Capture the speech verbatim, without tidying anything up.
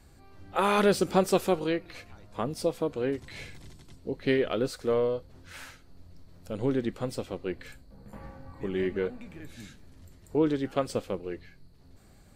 Ah, das ist eine Panzerfabrik. Panzerfabrik. Okay, alles klar. Dann hol dir die Panzerfabrik, Kollege. Hol dir die Panzerfabrik.